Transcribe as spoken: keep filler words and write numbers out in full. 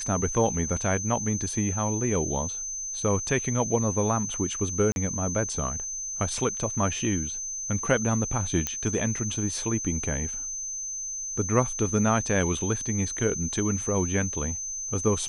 now bethought me that I had not been to see how Leo was, so taking up one of the lamps which was burning at my bedside, I slipped off my shoes, and crept down the passage to the entrance of his sleeping cave. The draught of the night air was lifting his curtain to and fro gently, as though